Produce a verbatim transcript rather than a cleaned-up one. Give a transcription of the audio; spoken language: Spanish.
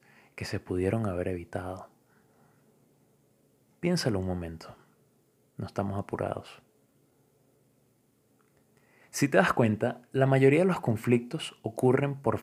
que se pudieron haber evitado. Piénsalo un momento, no estamos apurados. Si te das cuenta, la mayoría de los conflictos ocurren por